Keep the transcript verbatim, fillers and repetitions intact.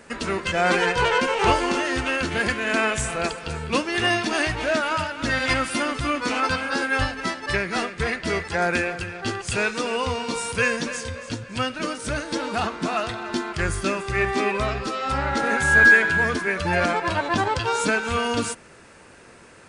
Care lumine fereastra, lumine mai tare, eu sunt frucarea, că am pentru care să nu stângi mândruță la par, că stau fitul la să te pot vedea, să nu